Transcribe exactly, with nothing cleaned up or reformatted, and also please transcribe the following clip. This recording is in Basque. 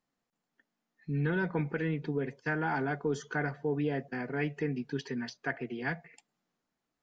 Nola konprenitu bertzala halako euskarafobia eta erraiten dituzten astakeriak?